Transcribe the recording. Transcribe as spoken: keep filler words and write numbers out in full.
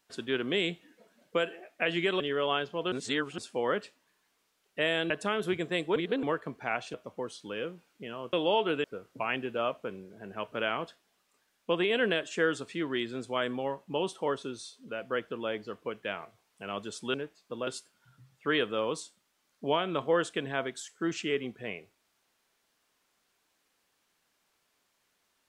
to do to me. But as you get a little, you realize, well, there's zeros for it. And at times we can think, well, we've been more compassionate let the horse live. You know, a little older, they to bind it up and, and help it out. Well, the internet shares a few reasons why more, most horses that break their legs are put down. And I'll just limit the list three of those. One, the horse can have excruciating pain.